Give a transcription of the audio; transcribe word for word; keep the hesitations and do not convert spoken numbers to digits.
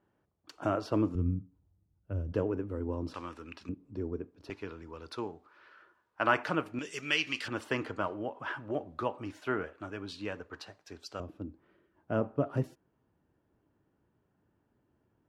Uh, some of them uh, dealt with it very well, and some of them didn't deal with it particularly well at all. And I kind of, it made me kind of think about what what got me through it. Now there was, yeah, the protective stuff, and uh, but I.